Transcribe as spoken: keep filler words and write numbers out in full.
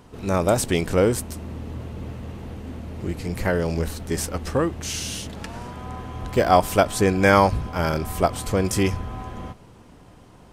Now that's been closed, we can carry on with this approach. Get our flaps in now, and flaps twenty.